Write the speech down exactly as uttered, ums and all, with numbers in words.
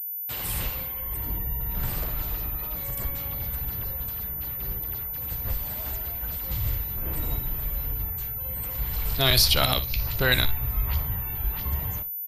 Nice job. Very nice.